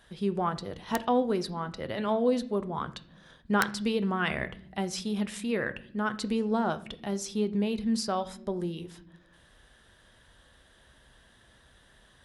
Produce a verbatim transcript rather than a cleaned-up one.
He wanted, had always wanted, and always would want, not to be admired, as he had feared, not to be loved, as he had made himself believe.